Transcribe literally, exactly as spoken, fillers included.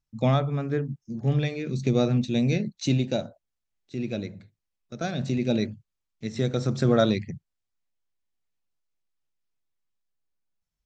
कोणार्क मंदिर घूम लेंगे, उसके बाद हम चलेंगे चिलिका। चिलिका लेक, पता है ना चिलिका लेक? एशिया का सबसे बड़ा लेक है।